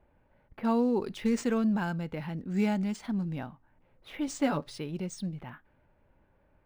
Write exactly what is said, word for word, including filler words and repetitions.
겨우 죄스러운 마음에 대한 위안을 삼으며 쉴 새 없이 일했습니다.